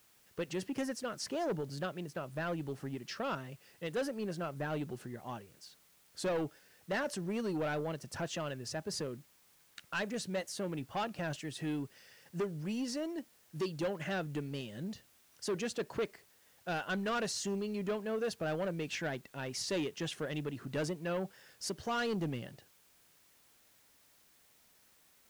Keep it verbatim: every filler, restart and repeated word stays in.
But just because it's not scalable does not mean it's not valuable for you to try, and it doesn't mean it's not valuable for your audience. So that's really what I wanted to touch on in this episode. I've just met so many podcasters who the reason they don't have demand, so just a quick, uh, I'm not assuming you don't know this, but I want to make sure I, I say it just for anybody who doesn't know. Supply and demand.